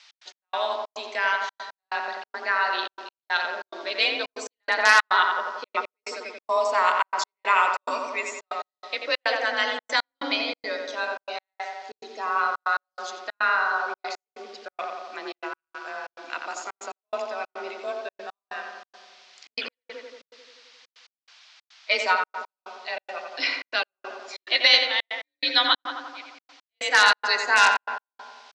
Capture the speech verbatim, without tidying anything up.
ottica, perché magari vedendo così la trama, ok, questo che cosa ha generato questo, e poi in realtà analizzando meglio è chiaro che criticava la società, diversi punti, però in maniera eh, abbastanza forte. Ora non mi ricordo il nome di questo. Esatto, esatto. E beh, no, ma esatto, esatto.